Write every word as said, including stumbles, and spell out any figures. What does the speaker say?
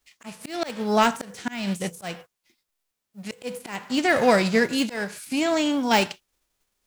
I feel like lots of times it's like, it's that either or. You're either feeling like